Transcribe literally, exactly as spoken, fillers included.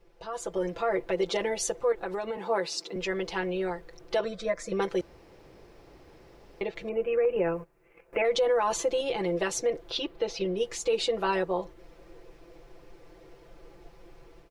Possible in part by the generous support of Roman Horst in Germantown, New York, W G X C Monthly of Community Radio. Their generosity and investment keep this unique station viable.